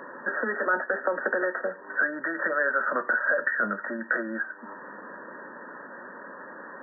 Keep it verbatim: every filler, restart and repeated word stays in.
a huge amount of responsibility. So you do think there's a sort of perception of G Ps